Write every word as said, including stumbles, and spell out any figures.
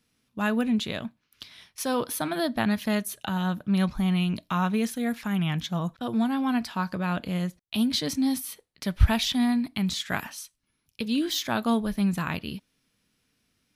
Why wouldn't you? So some of the benefits of meal planning obviously are financial, but one I want to talk about is anxiousness, depression, and stress. If you struggle with anxiety,